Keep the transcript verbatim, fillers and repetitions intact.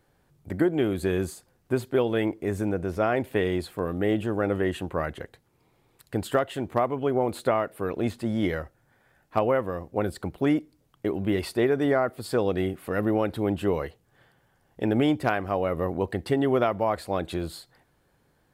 The good news is this building is in the design phase for a major renovation project. Construction probably won't start for at least a year. However, when it's complete, it will be a state-of-the-art facility for everyone to enjoy. In the meantime, however, we'll continue with our box lunches